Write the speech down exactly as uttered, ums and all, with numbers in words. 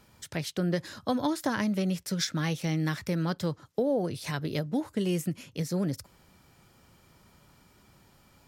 Sprechstunde, um Oster ein wenig zu schmeicheln, nach dem Motto: Oh, ich habe Ihr Buch gelesen, Ihr Sohn ist